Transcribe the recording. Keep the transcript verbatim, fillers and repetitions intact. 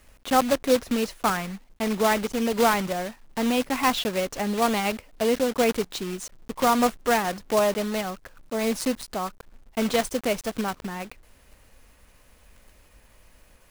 Chop the cooked meat fine, and grind it in the grinder, and make a hash of it and one egg, a little grated cheese, a crumb of bread boiled in milk, or in soup stock, and just a taste of nutmeg.